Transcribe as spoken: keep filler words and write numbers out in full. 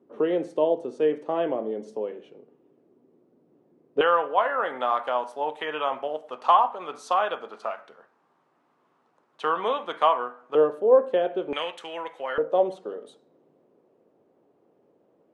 Pre-install to save time on the installation. There are wiring knockouts located on both the top and the side of the detector. To remove the cover, there are four captive no tool required thumb screws.